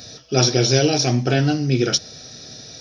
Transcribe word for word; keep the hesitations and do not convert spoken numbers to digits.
Les gaseles emprenen migracions.